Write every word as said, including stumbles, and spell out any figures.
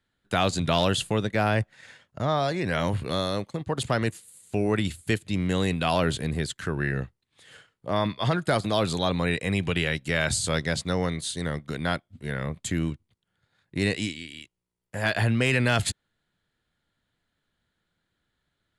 thousand dollars for the guy. Uh, you know, uh, Clint Portis probably made forty, fifty million dollars in his career. Um, one hundred thousand dollars is a lot of money to anybody, I guess. So I guess no one's, you know, good, not, you know, too, you know, he, he had made enough to